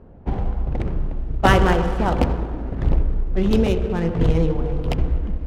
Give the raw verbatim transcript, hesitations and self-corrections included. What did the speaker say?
by myself. But he made fun of me anyway.